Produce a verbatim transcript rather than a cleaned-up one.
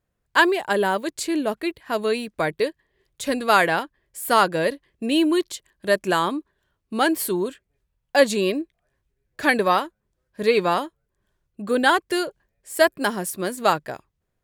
امہِ علاوٕ چھِ لۄکٕٹۍ ہوٲیی پٹہٕ چھندواڑہ، ساگر، نیمٕچ، رتلام، مندسور، اجین، کھنڈوا، ریوا، گنا تہٕ ستنا ہَس منٛز واقعہٕ۔